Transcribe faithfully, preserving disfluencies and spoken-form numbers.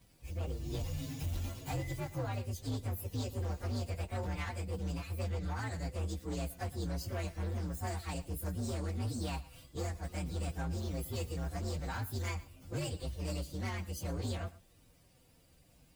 إخبارية. الاتفاق على تشكيل تنسيقية وطنية تتكون عدد من أحزاب المعارضة تهدف إلى إسقاط مشروع قانون المصالحة الاقتصادية والمالية، إضافة إلى تنظيم مسيرة وطنية بالعاصمة، وذلك خلال اجتماع تشاوري